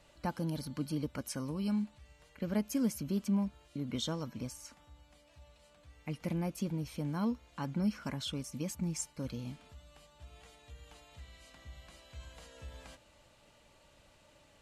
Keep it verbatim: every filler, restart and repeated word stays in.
Так они разбудили поцелуем, превратилась в ведьму и убежала в лес. Альтернативный финал одной хорошо известной истории.